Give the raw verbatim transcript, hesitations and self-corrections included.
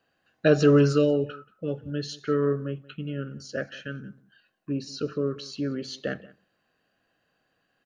As a result of Mister McKinnon's action, he suffered serious damage.